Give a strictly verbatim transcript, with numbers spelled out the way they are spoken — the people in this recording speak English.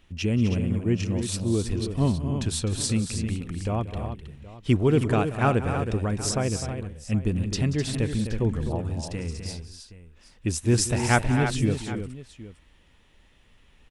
genuine and original slew of his own to so sink and be bedaubed, he would have got out of it at the right side of it, and been a tender-stepping pilgrim all his days. Is this the happiness you have